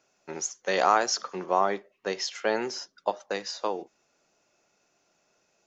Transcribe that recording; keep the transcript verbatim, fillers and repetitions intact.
Hence their eyes conveyed the strength of their soul.